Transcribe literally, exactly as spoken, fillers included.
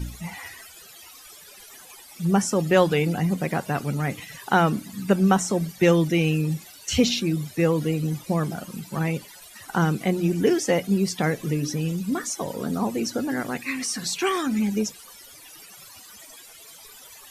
muscle building, I hope I got that one right, um, the muscle building, tissue building hormone, right? Um, and you lose it and you start losing muscle. And all these women are like, I was so strong. I had these